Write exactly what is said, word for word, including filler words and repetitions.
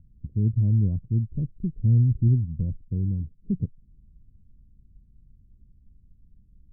Sir Tom Rockwood pressed his hand to his breastbone and hiccuped.